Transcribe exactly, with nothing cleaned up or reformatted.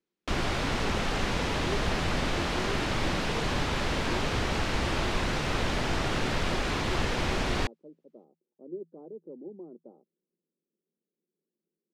દાખલ થતા અને કાર્યક્રમો માણતા